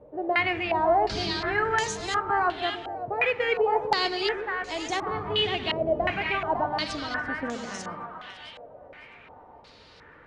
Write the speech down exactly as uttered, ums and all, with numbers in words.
The man of the hour, the newest member of the Party Pilipinas family, and definitely the guy na dapat niyong abangan sa mga susunod na araw.